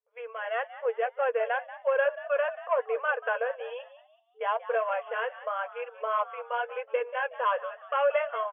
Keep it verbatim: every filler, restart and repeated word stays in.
विमानात म्हज्या कदेलाक परत परत खोटी मारतालो न्ही, त्या प्रवाशान मागीर माफी मागली तेन्ना धादोस पावलें हांव.